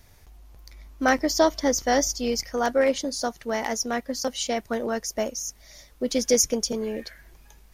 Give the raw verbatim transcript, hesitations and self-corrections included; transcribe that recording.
Microsoft has first used collaboration software as Microsoft SharePoint Workspace, which is discontinued.